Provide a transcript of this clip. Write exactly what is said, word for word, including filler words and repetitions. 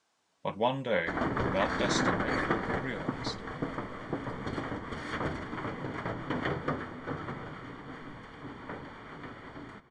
But one day, that destiny realized.